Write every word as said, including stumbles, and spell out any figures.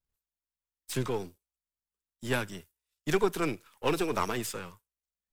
즐거움, 이야기 이런 것들은 어느 정도 남아있어요.